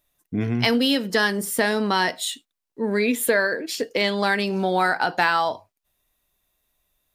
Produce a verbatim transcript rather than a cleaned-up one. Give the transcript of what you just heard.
Mm-hmm. And we have done so much research in learning more about